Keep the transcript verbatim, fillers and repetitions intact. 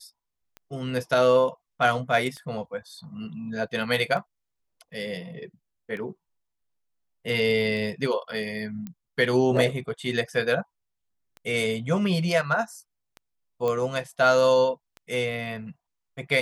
un estado para un país como pues mm, Latinoamérica, eh, Perú, eh, digo, eh, Perú, México, Chile, etcétera, eh, yo me iría más por un estado eh, pequeño,